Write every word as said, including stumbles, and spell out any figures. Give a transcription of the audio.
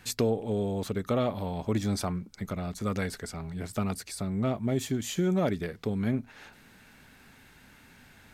氏とそれから堀潤さん、それから津田大介さん、安田夏樹さんが毎週週替わりで当面